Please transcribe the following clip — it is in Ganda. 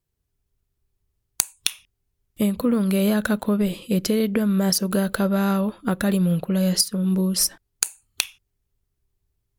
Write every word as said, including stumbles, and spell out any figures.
Enkulungo ey'akakobe eteereddwa mu maaso g'akabaawo akali mu nkula ya ssumbuusa.